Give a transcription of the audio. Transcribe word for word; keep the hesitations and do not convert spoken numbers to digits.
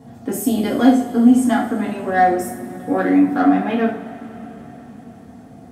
the seed, at least, at least not from anywhere I was ordering from. I might have